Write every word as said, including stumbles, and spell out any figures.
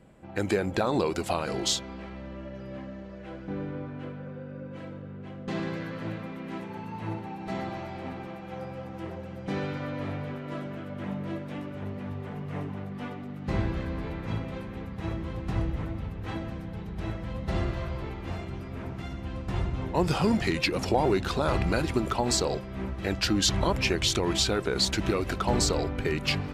and then download the files. On the homepage of Huawei Cloud Management Console, and choose Object Storage Service to go to Console page.